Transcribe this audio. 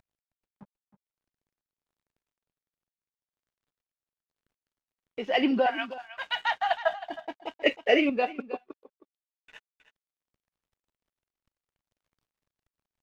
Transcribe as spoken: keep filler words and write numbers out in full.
اسألي مجرب. اسألي مجرب.